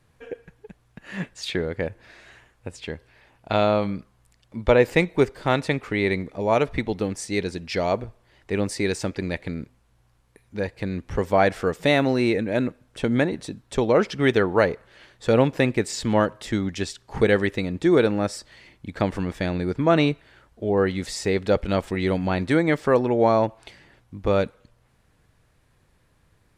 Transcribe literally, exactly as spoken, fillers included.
It's true. Okay. That's true. Um, but I think with content creating, a lot of people don't see it as a job. They don't see it as something that can that can provide for a family, and, and to many to, to a large degree they're right. So I don't think it's smart to just quit everything and do it unless you come from a family with money or you've saved up enough where you don't mind doing it for a little while. But